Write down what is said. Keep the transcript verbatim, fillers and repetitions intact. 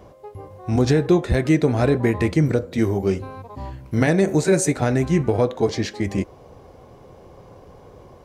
मुझे दुख है कि तुम्हारे बेटे की मृत्यु हो गई। मैंने उसे सिखाने की बहुत कोशिश की थी।